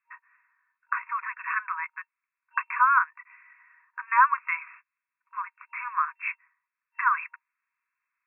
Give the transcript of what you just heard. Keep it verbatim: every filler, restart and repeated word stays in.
I thought I could handle it, but I can't. And now with this, well, it's too much. Philip,